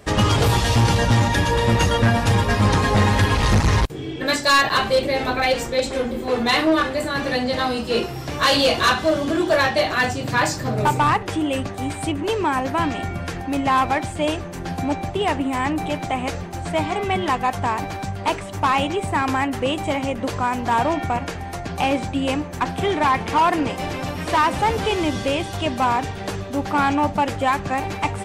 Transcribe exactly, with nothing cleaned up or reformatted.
नमस्कार, आप देख रहे हैं मकड़ा एक्सप्रेस चौबीस। मैं हूं आपके साथ रंजना उइके। आइए आपको रूबरू कराते हैं आज की खास खबरों। धनबाद जिले की सिवनी मालवा में मिलावट से मुक्ति अभियान के तहत शहर में लगातार एक्सपायरी सामान बेच रहे दुकानदारों पर एसडीएम अखिल राठौर ने शासन के निर्देश के बाद दुकानों पर जाकर